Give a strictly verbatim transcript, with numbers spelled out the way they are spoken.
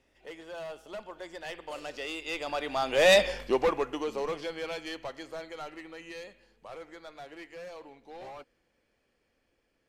एक slum protection act बनना चाहिए, एक हमारी मांग है। झोपड़पट्टी को संरक्षण देना चाहिए। पाकिस्तान के नागरिक नहीं है, भारत के नागरिक है और उनको